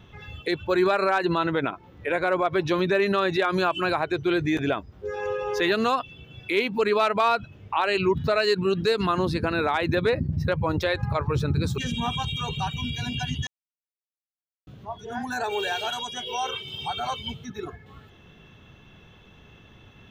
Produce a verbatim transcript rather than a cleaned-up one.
এই পরিবার রাজ মানবে না। এটা কারো বাপের জমিদারি নয় যে আমি আপনাকে হাতে তুলে দিয়ে দিলাম। সেই জন্য এই পরিবারবাদ আর এই লুটতারাজের বিরুদ্ধে মানুষ এখানে রায় দেবে, সেটা পঞ্চায়েত কর্পোরেশন থেকে শুরু। মহাপাত্র কার্টুন কেলেঙ্কারিতে তৃণমূলের আমলে এগারো বছর পর আদালত মুক্তি দিল।